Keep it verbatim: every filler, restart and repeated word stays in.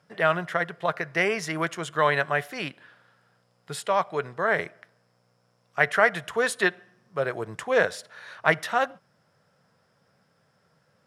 down and tried to pluck a daisy which was growing at my feet. The stalk wouldn't break. I tried to twist it, but it wouldn't twist. I tugged